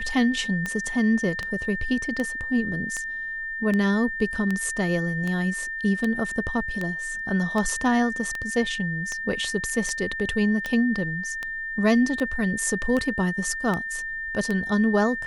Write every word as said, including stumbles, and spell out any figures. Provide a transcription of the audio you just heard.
pretensions attended with repeated disappointments were now become stale in the eyes even of the populace, and the hostile dispositions which subsisted between the kingdoms rendered a prince supported by the Scots but an unwelcome